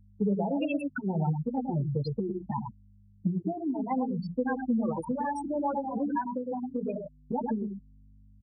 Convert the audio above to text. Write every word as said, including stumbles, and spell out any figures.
これ、来月からは姿を消していた。にせんななねんしちがつのわずかしごろである判定学で、約